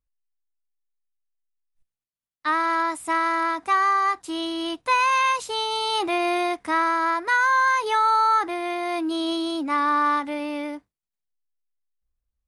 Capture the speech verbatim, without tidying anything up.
朝が来て昼から夜になる。